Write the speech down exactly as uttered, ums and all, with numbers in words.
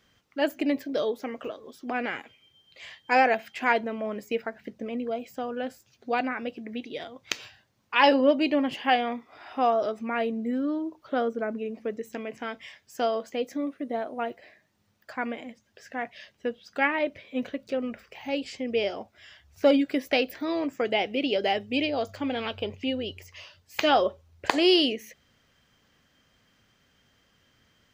let's get into the old summer clothes. Why not? I gotta try them on to see if I can fit them anyway. So let's, why not make it a video? I will be doing a try on haul of my new clothes that I'm getting for this summertime. So stay tuned for that. Like, comment, and subscribe. Subscribe and click your notification bell so you can stay tuned for that video. That video is coming in like in a few weeks. So please